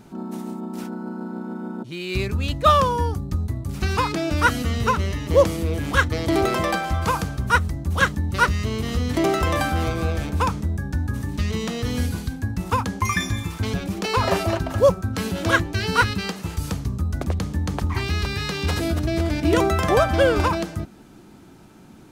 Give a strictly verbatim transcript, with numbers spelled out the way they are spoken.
Here we go! Ha, ha, ha, woo, ha, ha, ha, ha, ha. Ha, ha, ha, woo, ha, ha. Yup, woohoo!